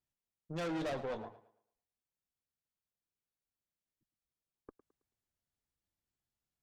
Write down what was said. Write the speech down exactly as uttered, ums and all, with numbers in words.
你有遇到过吗？